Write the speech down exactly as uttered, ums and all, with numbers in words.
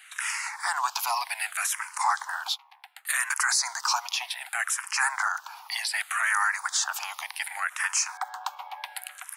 and with development investment partners. And addressing the climate change impacts of gender is a priority which I think could give more attention.